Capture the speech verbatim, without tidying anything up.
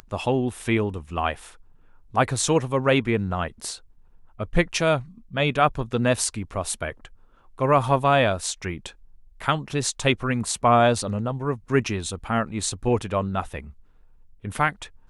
the whole field of life, like a sort of Arabian Nights, a picture made up of the Nevsky Prospect, Gorokhovaya Street, countless tapering spires and a number of bridges apparently supported on nothing. In fact,